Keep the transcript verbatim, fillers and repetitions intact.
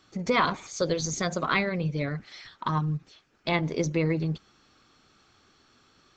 death, so there's a sense of irony there, um, and is buried in